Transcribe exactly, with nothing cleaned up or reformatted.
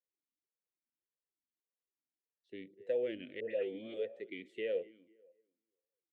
Sí, está bueno, es el adivino este que es ciego.